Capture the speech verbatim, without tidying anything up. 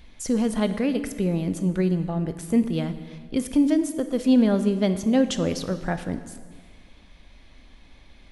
who has had great experience in breeding Bombyx cynthia, is convinced that the females evince no choice or preference.